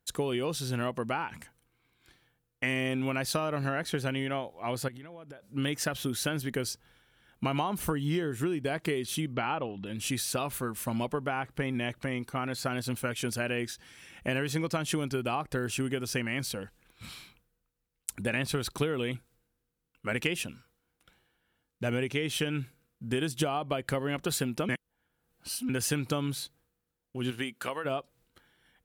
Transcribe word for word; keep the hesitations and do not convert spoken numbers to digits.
scoliosis in her upper back. And when I saw it on her x-rays, I knew, you know, I was like, you know what, that makes absolute sense, because my mom for years, really decades, she battled and she suffered from upper back pain, neck pain, chronic sinus infections, headaches. And every single time she went to the doctor, she would get the same answer. That answer is clearly medication. That medication did its job by covering up the symptoms. The symptoms would just be covered up.